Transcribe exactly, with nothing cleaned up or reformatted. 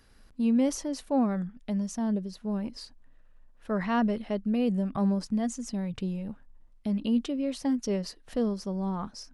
You miss his form and the sound of his voice, for habit had made them almost necessary to you, and each of your senses feels the loss.